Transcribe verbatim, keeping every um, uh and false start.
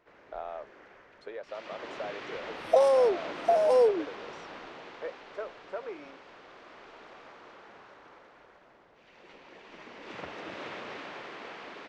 Um, so yes, I'm, I'm excited to. Oh, uh, oh. Hey, tell, tell me.